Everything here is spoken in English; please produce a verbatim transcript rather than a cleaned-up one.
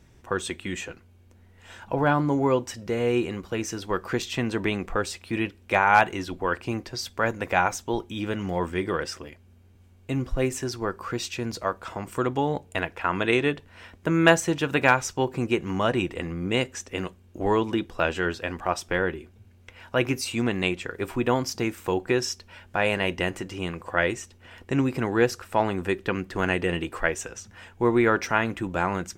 persecution. Around the world today, in places where Christians are being persecuted, God is working to spread the gospel even more vigorously. In places where Christians are comfortable and accommodated, the message of the gospel can get muddied and mixed in worldly pleasures and prosperity. Like it's human nature, if we don't stay focused by an identity in Christ, then we can risk falling victim to an identity crisis, where we are trying to balance